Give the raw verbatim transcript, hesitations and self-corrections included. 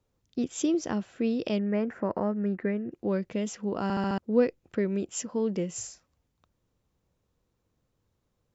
its schemes are free and meant for all migrant workers who are Work Permit holders